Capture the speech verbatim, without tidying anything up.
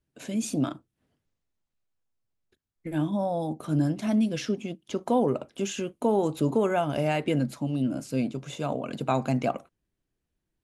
分析嘛。然后可能它那个数据就够了，就是够足够让 A I 变得聪明了，所以就不需要我了，就把我干掉了。